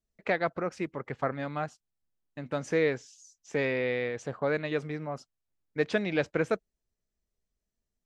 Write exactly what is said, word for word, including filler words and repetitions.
que haga proxy porque farmeo más. Entonces se, se joden ellos mismos. De hecho, ni les presta